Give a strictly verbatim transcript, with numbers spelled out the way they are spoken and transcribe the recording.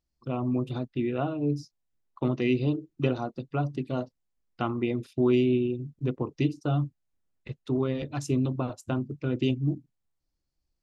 a muchas actividades. Como te dije, de las artes plásticas, también fui deportista, estuve haciendo bastante atletismo